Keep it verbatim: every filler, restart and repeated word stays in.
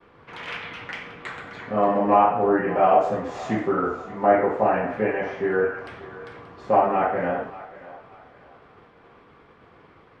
Um, I'm not worried about some super microfine finish here, so I'm not going to